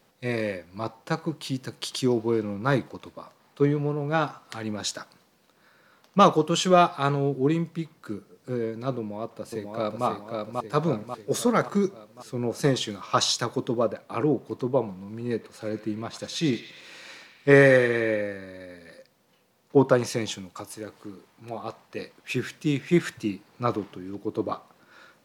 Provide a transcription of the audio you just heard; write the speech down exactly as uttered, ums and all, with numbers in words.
えー、全く聞いた聞き覚えのない言葉というものがありました。まあ今年はあのオリンピックなどもあったせいか、まあ、まあ多分おそらくその選手が発した言葉であろう言葉もノミネートされていましたし、えー、大谷選手の活躍もあってフィフティフィフティなどという言葉、